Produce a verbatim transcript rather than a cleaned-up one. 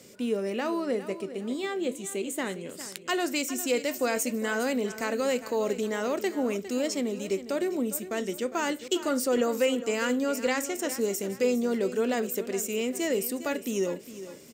Tío de la U desde que tenía dieciséis años. A los diecisiete fue asignado en el cargo de coordinador de juventudes en el directorio municipal de Yopal y con solo veinte años, gracias a su desempeño, logró la vicepresidencia de su partido.